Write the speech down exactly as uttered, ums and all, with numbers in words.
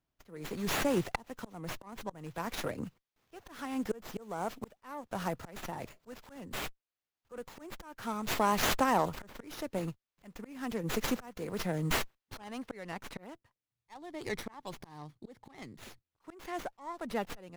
that use safe, ethical, and responsible manufacturing. Get the high-end goods you'll love without the high price tag with Quince. Go to quince.com slash style for free shipping and three hundred sixty-five day returns. Planning for your next trip? Elevate your travel style with Quince. Quince has all the jet-setting